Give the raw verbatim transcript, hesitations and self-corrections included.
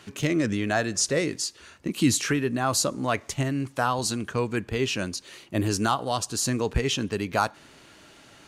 The King of the United States, I think he's treated now something like ten thousand COVID patients and has not lost a single patient that he got.